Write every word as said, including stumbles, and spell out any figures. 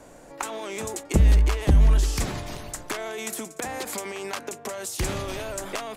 I want you, yeah, yeah, I wanna shoot. Girl, you too bad for me not to press you, yeah.